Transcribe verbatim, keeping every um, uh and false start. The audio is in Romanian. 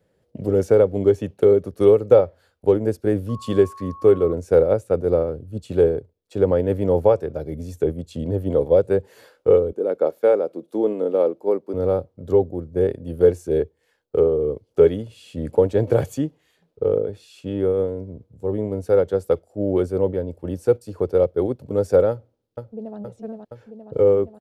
Bună seara, bun găsit tuturor! Da, vorbim despre viciile scriitorilor în seara asta, de la viciile cele mai nevinovate, dacă există vicii nevinovate, de la cafea, la tutun, la alcool, până la droguri de diverse tării și concentrații. Și vorbim în seara aceasta cu Zenobia Niculiță, psihoterapeut. Bună seara! Bine v-am găsit!